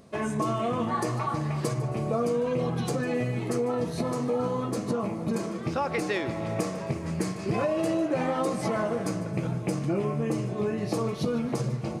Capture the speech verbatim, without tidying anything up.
And Mom, don't you think you want someone to talk to? Talk it to. Lay down, son. No need to leave so soon.